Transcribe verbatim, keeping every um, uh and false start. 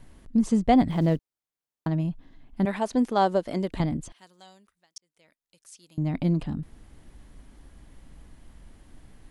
Missus Bennet had no economy, and her husband's love of independence had alone prevented their exceeding their income.